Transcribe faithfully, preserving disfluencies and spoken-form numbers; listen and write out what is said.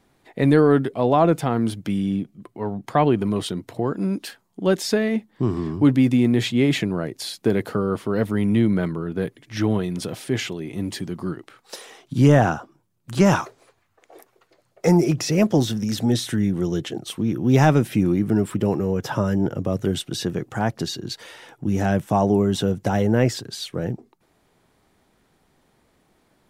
And there would a lot of times be, or probably the most important, let's say, mm-hmm. would be the initiation rites that occur for every new member that joins officially into the group. Yeah, yeah. And examples of these mystery religions, we, we have a few, even if we don't know a ton about their specific practices. We have followers of Dionysus, right?